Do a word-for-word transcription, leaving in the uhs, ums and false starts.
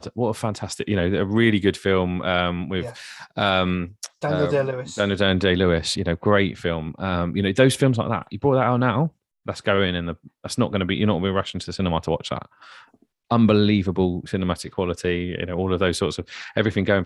what a fantastic, you know, a really good film um, with yeah. um, Daniel uh, Day-Lewis. Daniel Day-Lewis, you know, great film. Um, you know, those films like that, you brought that out now, that's going in the, that's not going to be, you're not going to be rushing to the cinema to watch that. Unbelievable cinematic quality, you know, all of those sorts of everything going